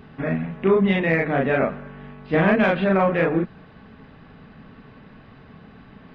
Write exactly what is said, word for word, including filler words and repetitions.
တိုးမြင့်တဲ့အခါကျတော့ယဟန္တာဖြစ်လောက်တဲ့